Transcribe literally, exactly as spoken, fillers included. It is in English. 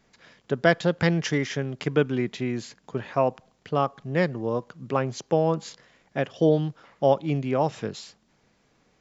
The better penetration capabilities could help plug network blind spots at home or in the office.